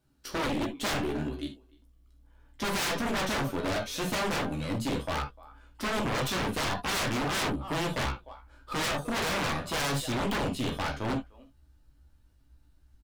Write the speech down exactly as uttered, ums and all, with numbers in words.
出于战略目的。这在中国政府的“十三个五年计划”、中国制造二零二五规划和互联网加行动计划中。